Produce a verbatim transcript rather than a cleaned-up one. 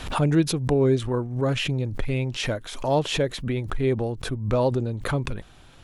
Hundreds of boys were rushing and paying checks, all checks being payable to Belden and Company.